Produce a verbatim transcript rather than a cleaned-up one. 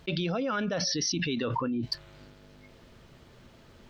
ویژگی‌های آن دسترسی پیدا کنید.